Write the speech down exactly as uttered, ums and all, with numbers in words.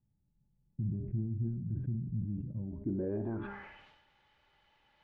In der Kirche befinden sich auch Gemälde.